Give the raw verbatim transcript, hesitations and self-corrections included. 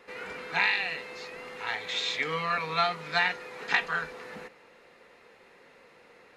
Lads, I sure love that pepper.